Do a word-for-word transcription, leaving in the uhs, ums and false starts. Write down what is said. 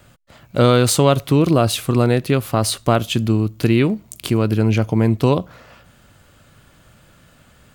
Uh, eu sou o Arthur Lasti Furlaneto e eu faço parte do trio, que o Adriano já comentou.